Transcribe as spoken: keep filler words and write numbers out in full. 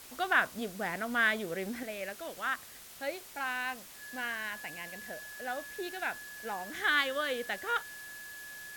ก็แบบหยิบแหวนออกมาอยู่ริมทะเลแล้วก็บอกว่าเฮ้ยปรางมาแต่งงานกันเถอะแล้วพี่ก็แบบร้องไห้เว้ยแต่ก็